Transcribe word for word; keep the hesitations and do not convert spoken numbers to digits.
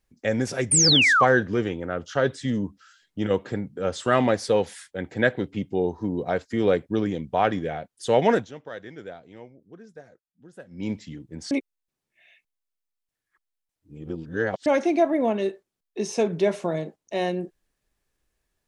and this idea of inspired living. And I've tried to, you know, can uh, surround myself and connect with people who I feel like really embody that. So I want to jump right into that. You know, what is that? What does that mean to you? So I think everyone is, is so different, and